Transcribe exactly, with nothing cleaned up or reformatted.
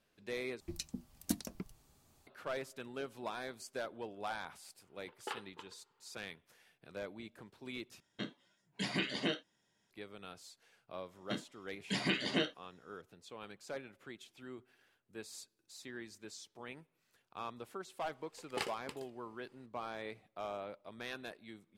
Today is Christ and live lives that will last, like Cindy just sang, and that we complete given us of restoration on earth. And so I'm excited to preach through this series this spring. Um, the first five books of the Bible were written by uh, a man that you